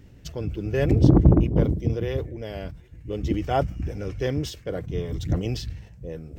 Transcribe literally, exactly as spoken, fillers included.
contundents i per tindre una longevitat en el temps per a que els camins